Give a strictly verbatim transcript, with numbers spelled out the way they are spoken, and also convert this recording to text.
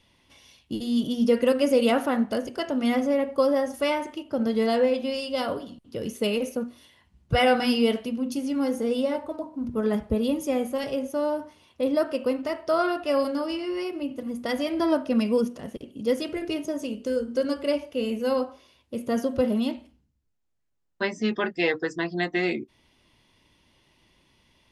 Y, y yo creo que sería fantástico también hacer cosas feas que cuando yo la vea yo diga, uy, yo hice eso. Pero me divertí muchísimo ese día como, como por la experiencia. Eso, eso es lo que cuenta todo lo que uno vive mientras está haciendo lo que me gusta. ¿Sí? Yo siempre pienso así. ¿Tú, tú no crees que eso está súper genial? Pues sí, porque pues imagínate